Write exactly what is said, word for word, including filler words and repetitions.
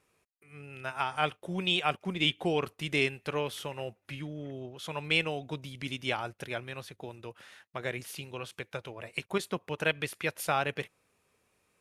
mh, a- alcuni, alcuni dei corti dentro sono più, sono meno godibili di altri, almeno secondo magari il singolo spettatore. E questo potrebbe spiazzare